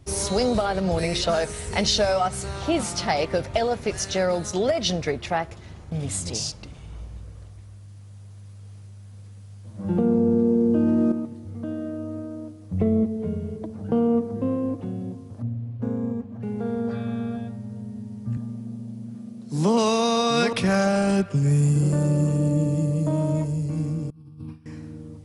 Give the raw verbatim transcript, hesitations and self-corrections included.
Swing by the morning show and show us his take of Ella Fitzgerald's legendary track, Misty. Misty. Look at me.